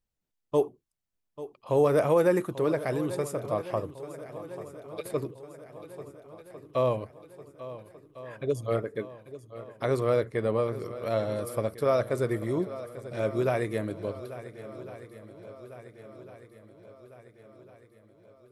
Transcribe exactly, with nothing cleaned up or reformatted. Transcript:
هو هو ده هو ده اللي كنت بقول لك عليه، المسلسل بتاع الحرب. مسلسل- اه حاجه صغيره كده، حاجه صغيره كده برضه. آه، اتفرجت له على كذا ريفيو. آه، بيقول عليه جامد برضه.